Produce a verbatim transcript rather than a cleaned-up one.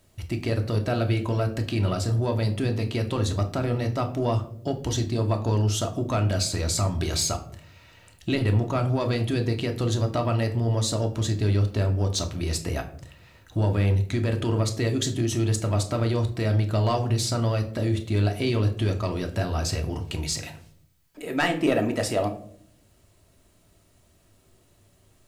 Lehti kertoi tällä viikolla, että kiinalaisen Huawein työntekijät olisivat tarjonneet apua opposition vakoilussa Ugandassa ja Sambiassa. Lehden mukaan Huawein työntekijät olisivat avanneet muun muassa oppositiojohtajan WhatsApp-viestejä. Huawein kyberturvasta ja yksityisyydestä vastaava johtaja Mika Lauhde sanoi, että yhtiöllä ei ole työkaluja tällaiseen urkkimiseen. Mä en tiedä, mitä siellä on